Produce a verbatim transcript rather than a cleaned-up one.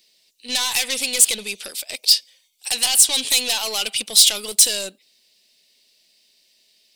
not everything is going to be perfect. That's one thing that a lot of people struggle to